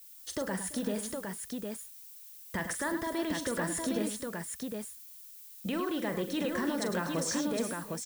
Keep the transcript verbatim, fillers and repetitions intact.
人が好きです。人が好きです。たくさん食べる人が好きです。人が好きです。料理ができる彼女が欲しいです。